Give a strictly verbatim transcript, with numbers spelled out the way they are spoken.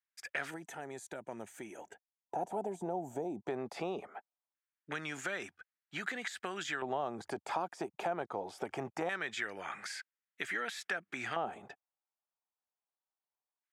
every time you step on the field. That's why there's no vape in team. When you vape, you can expose your lungs to toxic chemicals that can damage your lungs. If you're a step behind,